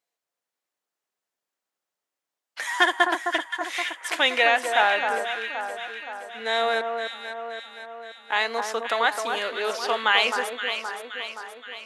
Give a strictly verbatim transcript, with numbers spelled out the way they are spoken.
Isso foi engraçado. Não, eu... Ah, eu não sou tão assim. Eu, eu sou mais assim.